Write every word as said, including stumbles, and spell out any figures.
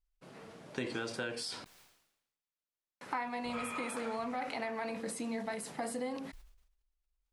Thank you, Aztecs. Hi, my name is Paisley Wollenbrook, and I'm running for Senior Vice President.